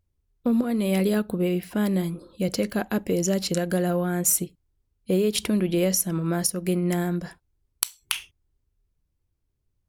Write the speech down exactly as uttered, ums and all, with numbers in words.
Omwana eyali akuba ebifaananyi yateeka apo eza kiragala wansi ey'ekitundu gye yassa mu maaso g'ennamba.